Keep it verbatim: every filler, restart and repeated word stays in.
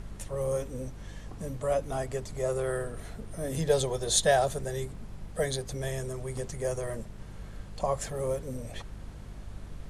through it, and then Brett and I get together. He does it with his staff, and then he brings it to me, and then we get together and talk through it. And